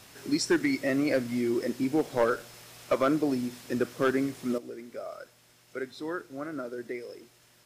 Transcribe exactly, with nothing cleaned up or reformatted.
lest there be any of you an evil heart of unbelief in departing from the living God. But exhort one another daily,